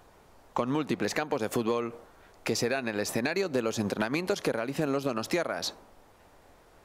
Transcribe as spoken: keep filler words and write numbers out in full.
con múltiples campos de fútbol que serán el escenario de los entrenamientos que realicen los donostiarras.